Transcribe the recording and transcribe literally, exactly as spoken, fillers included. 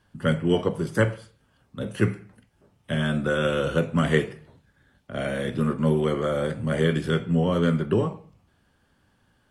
I'm trying to walk up the steps, and I tripped and uh, hurt my head. I do not know whether my head is hurt more than the door.